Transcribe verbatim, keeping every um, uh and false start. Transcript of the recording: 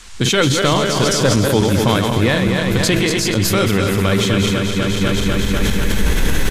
The show starts at seven forty-five p m. For tickets and further information,